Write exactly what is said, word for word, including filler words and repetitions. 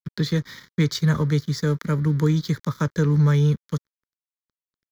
protože většina obětí se opravdu bojí těch pachatelů, mají